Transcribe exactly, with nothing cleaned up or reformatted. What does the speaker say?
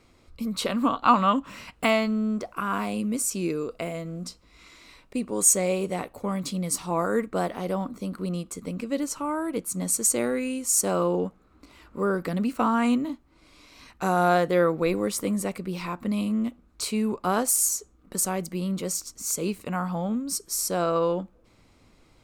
in general. I don't know. And I miss you. And people say that quarantine is hard, but I don't think we need to think of it as hard. It's necessary. So we're going to be fine. Uh, there are way worse things that could be happening to us besides being just safe in our homes. So